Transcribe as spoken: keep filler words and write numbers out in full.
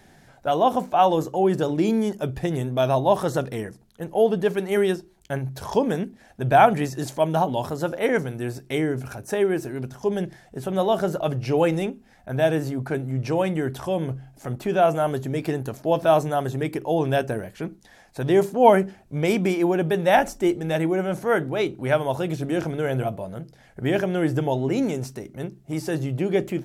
The halacha follows always the lenient opinion by the halachas of Erev. In all the different areas, and Tchumen, the boundaries, is from the halachas of Erev. And there's Erev Chatzeres, Erev Tchumen, is from the halachas of joining. And that is, you can you join your Tchum from two thousand amas, you make it into four thousand amas, you make it all in that direction. So therefore, maybe it would have been that statement that he would have inferred, wait, we have a Machlekes Rabbi Yochanan ben Nuri and the Rabbanan. Rabbi Yochanan ben Nuri is the more lenient statement. He says you do get two